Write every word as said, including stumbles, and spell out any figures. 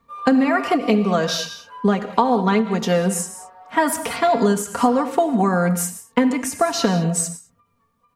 American English, like all languages, has countless colorful words and expressions.